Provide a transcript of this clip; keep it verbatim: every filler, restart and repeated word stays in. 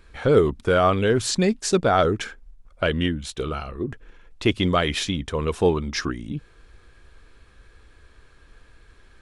"Hope there are no snakes about," I mused aloud, taking my seat on a fallen tree.